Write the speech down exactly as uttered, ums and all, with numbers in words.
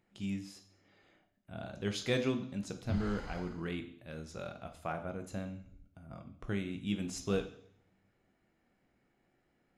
keys. Uh, they're scheduled in September. I would rate as a, a five out of ten. Um, pretty even split.